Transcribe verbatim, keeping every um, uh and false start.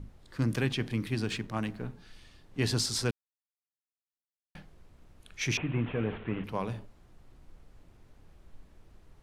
când trece prin criză și panică este să se și și din cele spirituale,